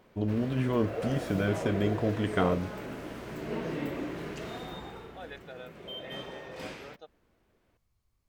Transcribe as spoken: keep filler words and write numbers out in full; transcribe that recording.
No mundo de One Piece deve ser bem complicado. Olha, cara, é, agora tá